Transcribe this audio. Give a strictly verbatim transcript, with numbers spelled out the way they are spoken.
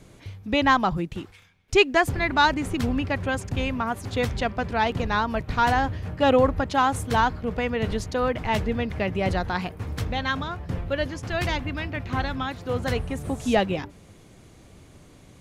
बेनामा हुई थी। ठीक दस मिनट बाद इसी भूमिका ट्रस्ट के महासचिव चंपत राय के नाम अठारह करोड़ पचास लाख रुपए में रजिस्टर्ड एग्रीमेंट कर दिया जाता है। बेनामा व रजिस्टर्ड एग्रीमेंट अठारह मार्च दो हज़ार इक्कीस को किया गया।